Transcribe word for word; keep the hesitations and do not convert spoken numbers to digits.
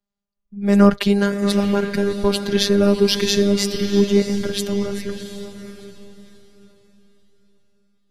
Menorquina es la marca de postres helados que se distribuye en restauración.